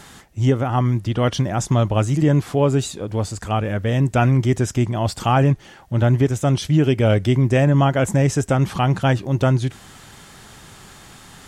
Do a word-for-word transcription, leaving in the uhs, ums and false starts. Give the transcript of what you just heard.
Hier haben die Deutschen erstmal Brasilien vor sich, du hast es gerade erwähnt, dann geht es gegen Australien und dann wird es dann schwieriger. Gegen Dänemark als nächstes, dann Frankreich und dann Südkorea.